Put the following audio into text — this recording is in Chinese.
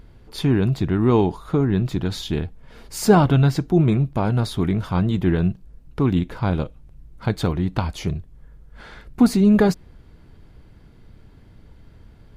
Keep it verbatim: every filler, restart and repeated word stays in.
吃人子的肉，喝人子的血，吓得那些不明白那属灵含义的人都离开了，还走了一大群。不是应该